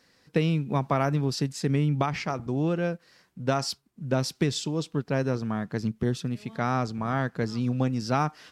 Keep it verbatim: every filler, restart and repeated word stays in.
tem uma parada em você de ser meio embaixadora das, das pessoas por trás das marcas, em personificar as marcas, em humanizar